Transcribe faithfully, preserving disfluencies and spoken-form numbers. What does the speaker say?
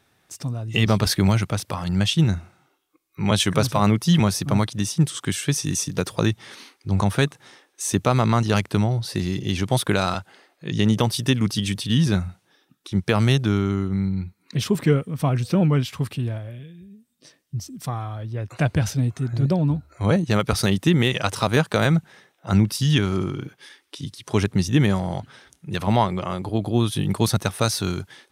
standardisation? Eh ben parce que moi, je passe par une machine. Moi, je passe par un outil. Moi, c'est pas ouais. moi qui dessine. Tout ce que je fais, c'est, c'est de la trois D. Donc, en fait, c'est pas ma main directement. C'est, et je pense que là, il y a une identité de l'outil que j'utilise qui me permet de... Et je trouve que, enfin, justement, moi, je trouve qu'il y a... Enfin, il y a ta personnalité dedans, non? Ouais, il y a ma personnalité, mais à travers, quand même, un outil euh, qui, qui projette mes idées, mais en... il y a vraiment un, un gros, gros, une grosse interface euh,